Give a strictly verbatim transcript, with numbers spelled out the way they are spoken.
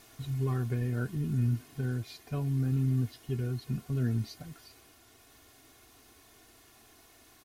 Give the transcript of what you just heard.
As larvae are eaten, there are still many mosquitoes and other insects.